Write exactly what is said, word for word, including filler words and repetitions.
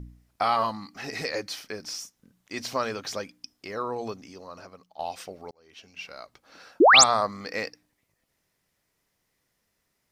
Um, it's it's it's funny though, because like Errol and Elon have an awful relationship. Um, it,